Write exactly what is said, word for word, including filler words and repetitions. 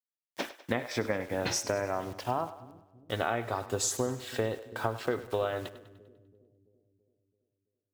Next, we're going to get started on the top, and I got the Slim Fit Comfort Blend